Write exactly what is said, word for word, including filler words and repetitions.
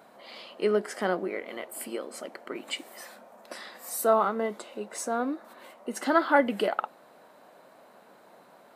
it looks kind of weird and it feels like brie cheese. So I'm going to take some. It's kind of hard to get